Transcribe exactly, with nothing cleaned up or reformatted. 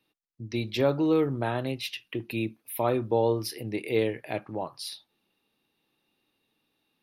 The juggler managed to keep five balls in the air at once.